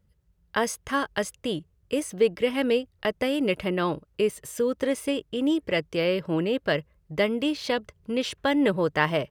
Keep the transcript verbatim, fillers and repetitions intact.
अस्था अस्ति इस विग्रह में अतइ निठनौ इस सूत्र से इनि प्रत्यय होने पर दण्डी शब्द निष्पन्न होता है।